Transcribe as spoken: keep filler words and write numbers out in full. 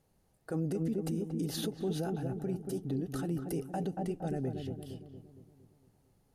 Comme député, il s'opposa à la politique de neutralité adoptée par la Belgique.